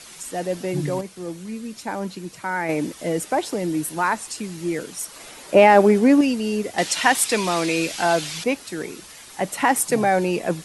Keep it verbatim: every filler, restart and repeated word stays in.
that have been going through a really challenging time, especially in these last two years. And we really need a testimony of victory, a testimony of